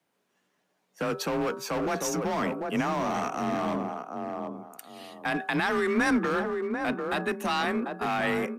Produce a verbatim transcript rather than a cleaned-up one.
So, so what? So what's so the what, point? What's you know, uh, um, um, and and I remember, I remember at, at the time, at the I time,